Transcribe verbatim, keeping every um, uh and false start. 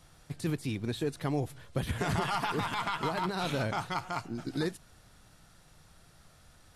activity when the shirts come off. But right now, though, let's